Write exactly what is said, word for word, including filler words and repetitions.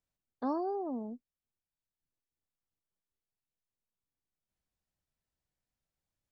哦，